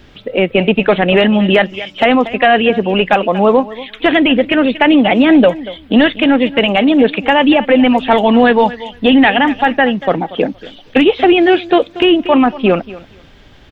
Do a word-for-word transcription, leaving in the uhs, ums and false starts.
eh, científicos a nivel mundial, sabemos que cada día se publica algo nuevo. Mucha gente dice, es que nos están engañando, y no es que nos estén engañando, es que cada día aprendemos algo nuevo y hay una gran falta de información. Pero ya sabiendo esto, ¿qué información